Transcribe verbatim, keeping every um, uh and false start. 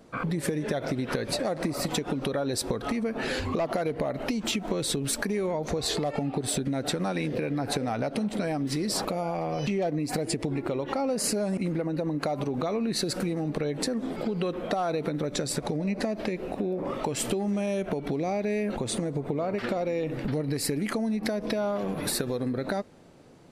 Diferite activități artistice, culturale, sportive, la care participă, subscriu, au fost și la concursuri naționale, internaționale. Atunci noi am zis ca și administrație publică locală să implementăm în cadrul galului, să scriem un proiectel cu dotare pentru această comunitate, cu costume populare, costume populare care vor deservi comunitatea, se vor îmbrăca.